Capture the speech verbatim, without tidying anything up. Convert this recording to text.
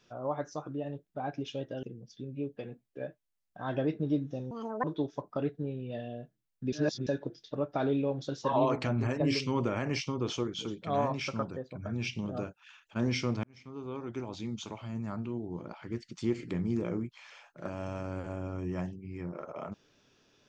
آه، واحد صاحبي يعني بعت لي شوية أغاني المصريين دي، وكانت آه، عجبتني جدا برضه، وفكرتني آه، بمسلسل كنت اتفرجت عليه اللي هو مسلسل اه اه ريفو، كان كان هاني بيتكلم. شنودة هاني شنودة سوري سوري كان اه هاني افتكرت شنودة اسمه كان فعلا. هاني اه. شنودة هاني شنودة هاني شنودة ده راجل عظيم بصراحة، يعني عنده حاجات كتير جميلة قوي. آه يعني